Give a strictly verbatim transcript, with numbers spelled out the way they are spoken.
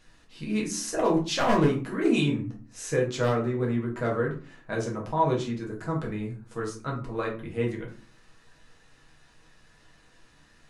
"He's so jolly green," said Charlie when he recovered, as an apology to the company for his unpolite behavior.